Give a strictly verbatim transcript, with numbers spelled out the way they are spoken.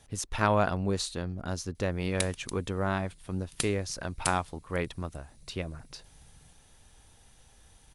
His power and wisdom as the demiurge were derived from the fierce and powerful Great Mother, Tiamat.